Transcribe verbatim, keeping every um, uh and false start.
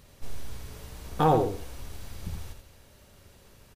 Au!